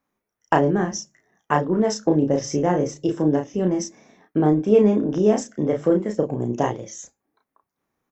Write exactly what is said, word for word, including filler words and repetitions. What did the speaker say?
Además, algunas universidades y fundaciones mantienen guías de fuentes documentales.